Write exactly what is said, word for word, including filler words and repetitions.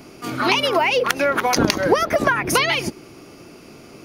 Anyway, welcome back. Wait, wait.